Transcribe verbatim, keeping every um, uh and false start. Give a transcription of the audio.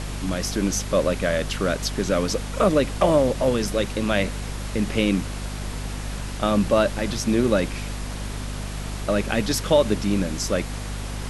my students felt like I had Tourette's because I was uh, like oh always like in my in pain. Um, but I just knew like like I just called the demons. Like